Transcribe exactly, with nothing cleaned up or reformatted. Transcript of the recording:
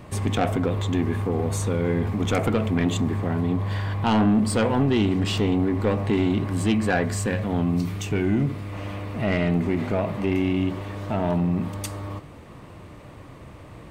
which I forgot to do before, so which I forgot to mention before, I mean. Um, so on the machine we've got the zigzag set on two, and we've got the um,